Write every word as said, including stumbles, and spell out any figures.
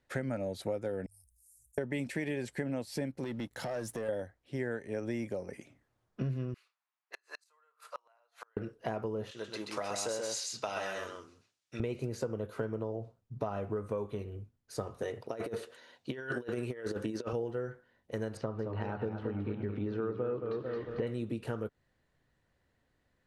criminals, whether they're being treated as criminals simply because they're here illegally. Mm-hmm. It, it sort of allows for an abolition of due process by um, making someone a criminal by revoking something. Like if you're living here as a visa holder and then something, something happens where you get your visa revoked, then you become a